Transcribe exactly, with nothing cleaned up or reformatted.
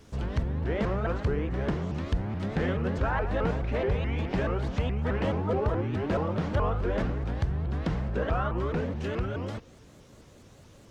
In the tiger cage, just secret and boy, you know nothing that I wouldn't do.